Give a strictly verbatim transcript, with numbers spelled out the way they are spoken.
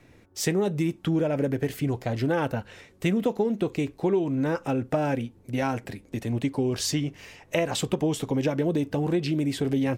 se non addirittura l'avrebbe perfino cagionata, tenuto conto che Colonna, al pari di altri detenuti corsi, era sottoposto, come già abbiamo detto, a un regime di sorveglianza